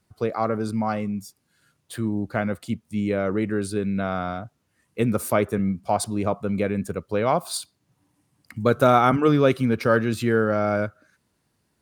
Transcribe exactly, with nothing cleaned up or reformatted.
play out of his mind to kind of keep the uh, Raiders in uh, in the fight and possibly help them get into the playoffs. But uh, I'm really liking the Chargers here. Uh,